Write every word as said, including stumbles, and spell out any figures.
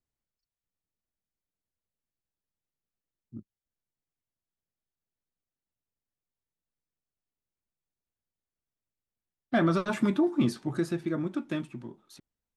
É, mas eu acho muito ruim isso, porque você fica muito tempo, tipo,